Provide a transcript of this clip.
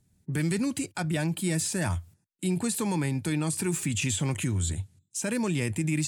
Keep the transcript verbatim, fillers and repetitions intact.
Benvenuti a Bianchi S A. In questo momento i nostri uffici sono chiusi. Saremo lieti di